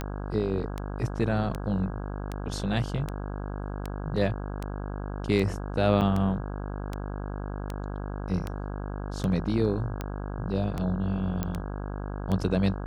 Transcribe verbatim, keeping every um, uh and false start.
eh, este era un personaje ya que estaba eh, sometido ya a una a un tratamiento